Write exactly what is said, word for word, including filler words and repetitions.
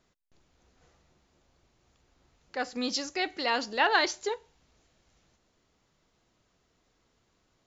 космическая пляж для насти